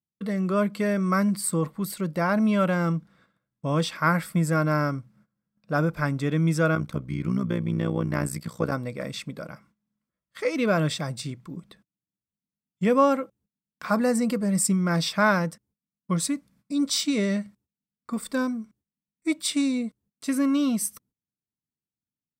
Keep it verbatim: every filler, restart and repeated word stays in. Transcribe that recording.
انگار که من سرخپوست رو در میارم، باهاش حرف میزنم، لب پنجره میذارم تا بیرون رو ببینه و نزدیک خودم نگهش میدارم. خیلی براش عجیب بود. یه بار قبل از اینکه برسیم مشهد پرسید این چیه؟ گفتم هیچی، چیزی نیست.